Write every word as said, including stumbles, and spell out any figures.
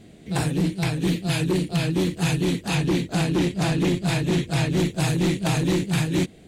Allez, allez, allez, allez, allez, allez, allez, allez, allez, allez, allez, allez, allez.